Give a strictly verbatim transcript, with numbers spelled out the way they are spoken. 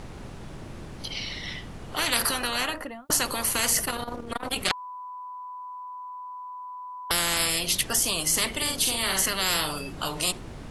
Olha, quando eu era criança, eu confesso que eu não ligava. Mas, tipo assim, sempre tinha, sei lá, alguém